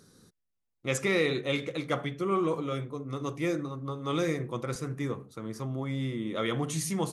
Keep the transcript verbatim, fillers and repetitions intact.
Es que el, el- el capítulo lo, lo enco- no, no tiene, no, no, no le encontré sentido. Se me hizo muy. Había muchísimos